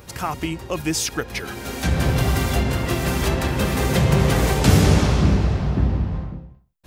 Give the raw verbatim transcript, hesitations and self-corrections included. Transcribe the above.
copy of this scripture.